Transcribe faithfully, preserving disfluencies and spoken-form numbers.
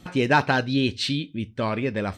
È data a dieci vittorie della